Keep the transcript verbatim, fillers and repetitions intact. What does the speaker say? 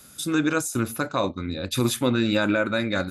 Aslında biraz sınıfta kaldın ya. Çalışmadığın yerlerden geldin.